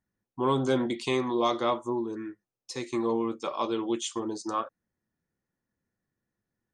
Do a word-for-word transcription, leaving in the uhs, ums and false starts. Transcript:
One of them became Lagavulin, taking over the other which one is not.